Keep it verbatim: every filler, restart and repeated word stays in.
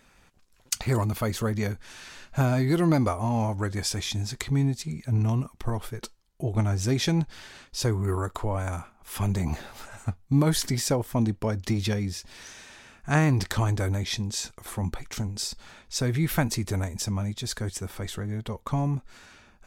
here on the Face Radio. Uh, you've got to remember, our radio station is a community and non-profit organisation, so we require funding, mostly self-funded by D Js and kind donations from patrons. So if you fancy donating some money, just go to the face radio dot com.